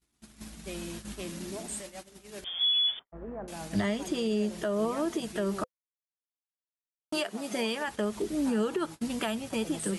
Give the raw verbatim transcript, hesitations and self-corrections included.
thì que no se le ha vendido el... Đấy thì tớ thì tớ có nghiệm như thế và tớ cũng nhớ được những cái như thế thì tớ